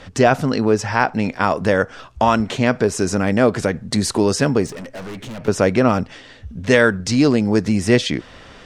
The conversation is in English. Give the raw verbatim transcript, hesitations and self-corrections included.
definitely was happening out there on campuses. And I know because I do school assemblies, and every campus I get on, they're dealing with these issues.